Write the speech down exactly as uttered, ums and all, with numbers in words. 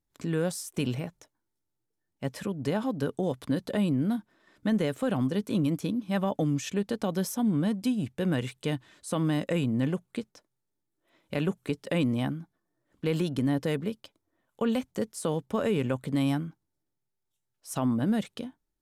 Løs stillhet. Jeg trodde jeg hadde åpnet øynene, men det forandret ingenting, jeg var omsluttet av det samme dype mørket som med øynene lukket. Jeg lukket øynene igjen, ble liggende et øyeblikk, og lettet så på øyelokkene igjen. Samme mørke,